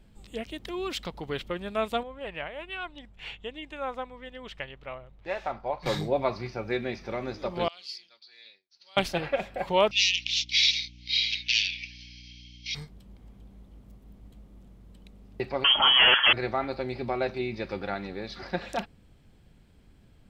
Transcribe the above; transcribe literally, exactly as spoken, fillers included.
Jakie ty łóżko kupujesz? Pewnie na zamówienia. Ja nie mam nigdy, ja nigdy na zamówienie łóżka nie brałem. Nie tam po co? Głowa zwisa z jednej strony, stopy... Właśnie, właśnie. Chłod... Ty powiedz, nagrywamy, to mi chyba lepiej idzie to granie, wiesz?